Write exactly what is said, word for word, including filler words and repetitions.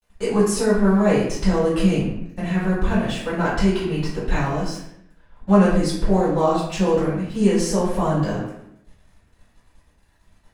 It would serve her right to tell the king and have her punished for not taking me to the palace, one of his poor lost children he is so fond of."